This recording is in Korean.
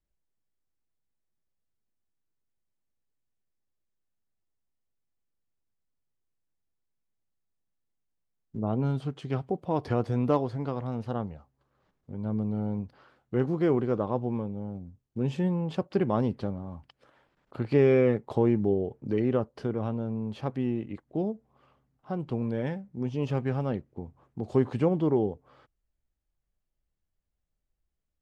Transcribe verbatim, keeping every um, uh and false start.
나는 솔직히 합법화가 돼야 된다고 생각을 하는 사람이야. 왜냐면은 외국에 우리가 나가보면은 문신샵들이 많이 있잖아. 그게 거의 뭐 네일 아트를 하는 샵이 있고 한 동네에 문신샵이 하나 있고 뭐 거의 그 정도로